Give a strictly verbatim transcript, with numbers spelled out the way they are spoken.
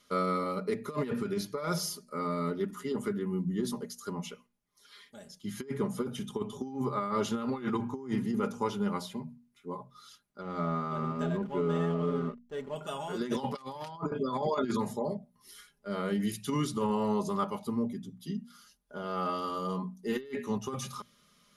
Euh, et comme il y a peu d'espace, euh, les prix en fait, de l'immobilier sont extrêmement chers. Ouais. Ce qui fait qu'en fait, tu te retrouves à… Généralement, les locaux, ils vivent à trois générations, tu vois. Euh, t'as la grand-mère, euh, t'as les grands-parents. Les grands-parents, les parents et les enfants. Euh, ils vivent tous dans un appartement qui est tout petit. Euh, et quand toi, tu travailles